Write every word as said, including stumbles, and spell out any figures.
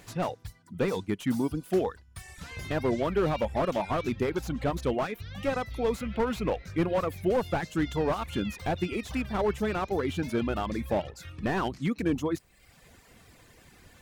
help, they'll get you moving forward. Ever wonder how the heart of a Harley-Davidson comes to life? Get up close and personal in one of four factory tour options at the H D Powertrain operations in Menomonee Falls. Now you can enjoy